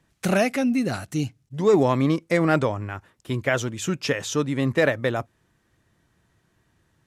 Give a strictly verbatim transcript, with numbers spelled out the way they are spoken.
tre candidati. Due uomini e una donna, che in caso di successo diventerebbe la